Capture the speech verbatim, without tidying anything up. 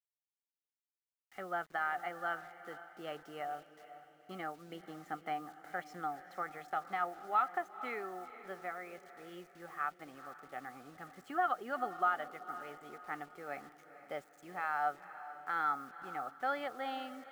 I love that. I love the, the idea of, you know, making something personal towards yourself. Now, walk us through the various ways you have been able to generate income, because you have you have a lot of different ways that you're kind of doing this. You have, um, you know, affiliate links.